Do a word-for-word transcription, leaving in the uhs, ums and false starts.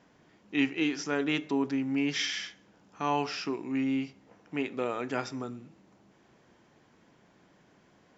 if it's likely to diminish how should we make the adjustment